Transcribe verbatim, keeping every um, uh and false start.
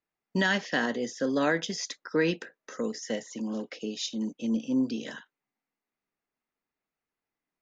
Nifad is the largest grape processing location in India.